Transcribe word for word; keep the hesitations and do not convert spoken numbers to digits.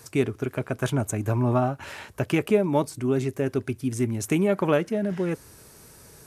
je doktorka Kateřina Cajdamlová. Tak jak je moc důležité to pití v zimě? Stejně jako v létě, nebo je